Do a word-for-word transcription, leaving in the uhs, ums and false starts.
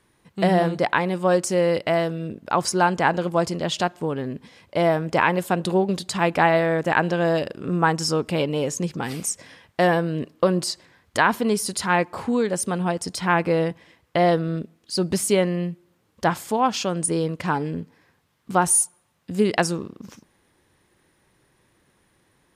Mhm. Ähm, der eine wollte ähm, aufs Land, der andere wollte in der Stadt wohnen. Ähm, der eine fand Drogen total geil, der andere meinte so, okay, nee, ist nicht meins. Ähm, und da finde ich es total cool, dass man heutzutage ähm, so ein bisschen davor schon sehen kann, was will, also